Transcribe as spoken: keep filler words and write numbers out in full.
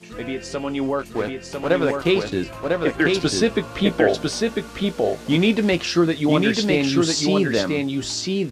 Maybe it's someone you work with. Maybe it's someone whatever you work the case with. is, whatever if the case specific is, people, if specific people, you need to make sure that you, you understand. Need to make sure you that you understand. Them. You see.